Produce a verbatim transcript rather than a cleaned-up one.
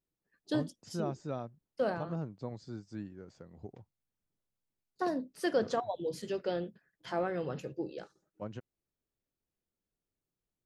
就哦，是啊，是啊，对啊，他们很重视自己的生活，但这个交对，往模式就跟台湾人完全不一样。完全